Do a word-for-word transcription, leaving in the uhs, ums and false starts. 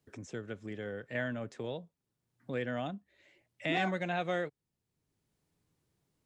Conservative leader Erin O'Toole later on. And yeah. we're going to have our